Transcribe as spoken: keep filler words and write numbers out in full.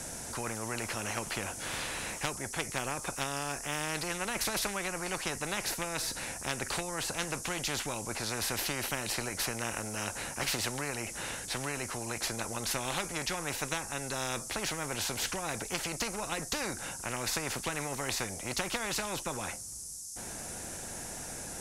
Recording will really kind of help you help you pick that up. Uh, and in the next lesson we're going to be looking at the next verse and the chorus and the bridge as well, because there's a few fancy licks in that, and uh, actually some really some really cool licks in that one. So I hope you join me for that, and uh, please remember to subscribe if you dig what I do, and I'll see you for plenty more very soon. You take care of yourselves. Bye bye.